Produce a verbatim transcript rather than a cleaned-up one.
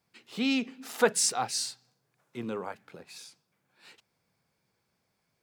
He fits us in the right place.